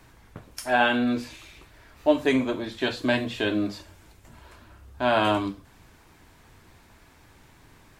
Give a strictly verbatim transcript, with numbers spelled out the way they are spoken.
And one thing that was just mentioned, um,